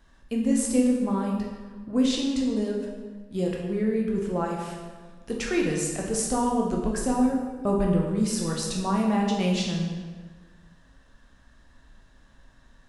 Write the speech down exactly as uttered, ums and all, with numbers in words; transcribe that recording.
In this state of mind, wishing to live, yet wearied with life, the treatise at the stall of the bookseller opened a resource to my imagination.